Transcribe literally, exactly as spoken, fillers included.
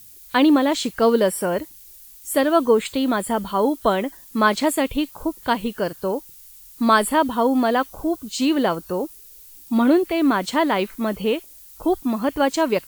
आणि मला शिकवलं सर, सर्व गोष्टी माझा भाऊ पण माझ्यासाठी खूप काही करतो, माझा भाऊ मला खूप जीव लावतो, म्हणून ते माझ्या लाईफमध्ये खूप महत्त्वाच्या व्यक्ती